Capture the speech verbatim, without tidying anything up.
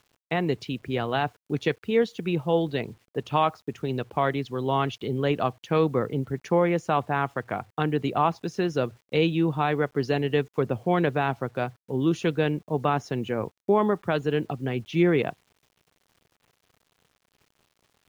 and the T P L F, which appears to be holding. The talks between the parties were launched in late October in Pretoria, South Africa, under the auspices of A U High Representative for the Horn of Africa, Olusegun Obasanjo, former president of Nigeria.